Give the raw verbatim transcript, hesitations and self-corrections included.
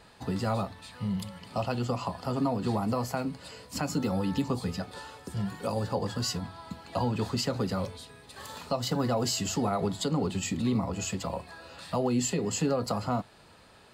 回家了，嗯，然后他就说好，他说那我就玩到三三四点，我一定会回家，嗯，然后我说我说行，然后我就会先回家了，然后先回家，我洗漱完，我就真的我就去立马我就睡着了，然后我一睡，我睡到了早上